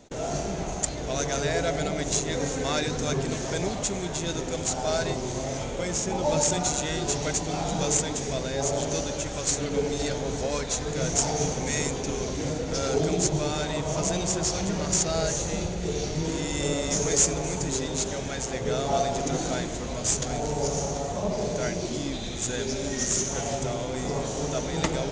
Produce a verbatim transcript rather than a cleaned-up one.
Fala galera, meu nome é Diego Mário, estou aqui no penúltimo dia do Campus Party, conhecendo bastante gente, participando de bastante palestras de todo tipo, astronomia, robótica, desenvolvimento, uh, Campus Party, fazendo sessão de massagem e conhecendo muita gente, que é o mais legal, além de trocar informações, arquivos, é, música e tal, e tá bem legal.